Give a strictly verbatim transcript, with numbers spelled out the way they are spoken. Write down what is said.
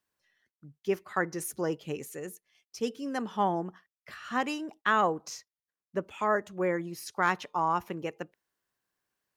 gift card display cases, taking them home, cutting out the part where you scratch off and get the